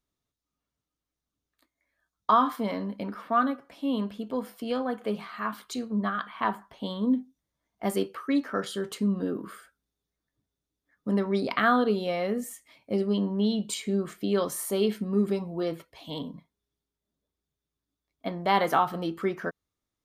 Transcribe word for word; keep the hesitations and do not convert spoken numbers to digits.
Often in chronic pain, people feel like they have to not have pain as a precursor to move. When the reality is, is we need to feel safe moving with pain. And that is often the precursor